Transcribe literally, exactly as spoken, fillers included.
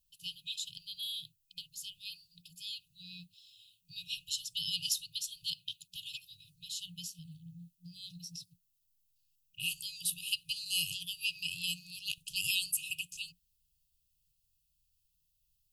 كثير بعشق إنني ألبس ألوان كتير وما بحبش أسبق الأسود مثلا، دي أكتر حاجة ما بحبش ألبسها إني ألبس أسود عادي. مش بحب الغوامق يعني، لأ تلاقي عندي حاجات